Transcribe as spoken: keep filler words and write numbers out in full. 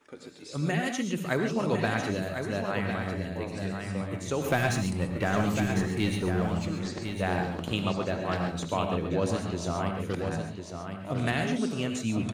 Imagine if I always want to go back to that. I that Iron Man thing. It's so fascinating that Downey Junior is the one that came up with that line on the spot. That it wasn't designed for that. Imagine what the M C U would